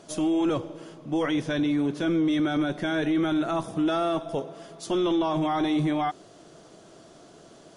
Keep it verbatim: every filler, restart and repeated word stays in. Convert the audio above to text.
رسوله بعث ليتمم مكارم الأخلاق صلى الله عليه وعلى